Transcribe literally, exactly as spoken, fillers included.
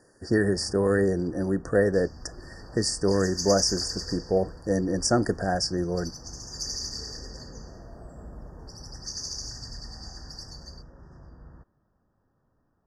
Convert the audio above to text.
hear his story, and, and we pray that his story blesses the people in, in some capacity, Lord.